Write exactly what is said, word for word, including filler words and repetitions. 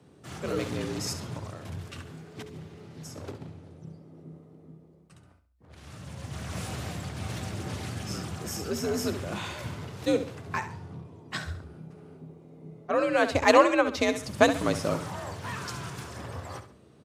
It's gonna make me restart. So. This is, this is, this is uh, dude, I, I don't even have a I don't even have a chance to defend for myself.